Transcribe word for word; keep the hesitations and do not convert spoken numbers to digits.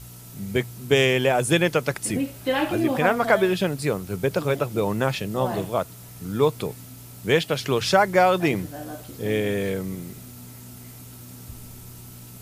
בלאזן את התקציב. אז מבחינת מכבי ראשון לציון, ובטח ובטח בעונה של נועם דוברת, לא טוב. ויש לה שלושה גארדים